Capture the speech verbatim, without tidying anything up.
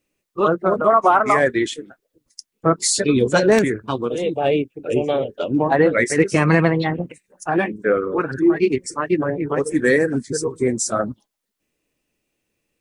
थोड़ा बाहर लाओ। देश भाई अरे मेरे कैमरे में नहीं आएगा साइलेंट और इंसान